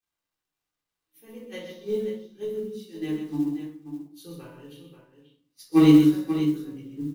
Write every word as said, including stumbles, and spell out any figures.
Fallait agir révolutionnairement, sauvage, puisqu'on les défendait.